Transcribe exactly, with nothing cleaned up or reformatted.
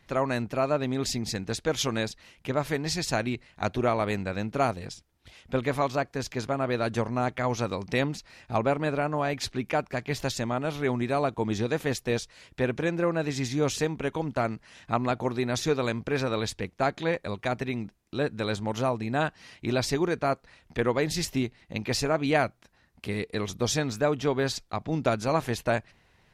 contra una entrada de mil cinc-centes persones que va fer necessari aturar la venda d'entrades. Pel que fa als actes que es van haver d'ajornar a causa del temps, Albert Medrano ha explicat que aquesta setmana es reunirà la comissió de festes per prendre una decisió sempre comptant amb la coordinació de l'empresa de l'espectacle, el càtering de l'esmorzar al dinar i la seguretat, però va insistir en que serà aviat que els dos-cents deu joves apuntats a la festa